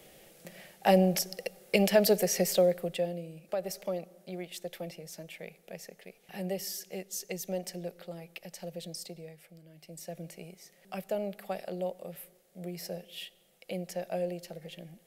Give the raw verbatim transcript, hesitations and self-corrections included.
And in terms of this historical journey, by this point, you reach the twentieth century, basically. And this it's, is meant to look like a television studio from the nineteen seventies. I've done quite a lot of research into early television,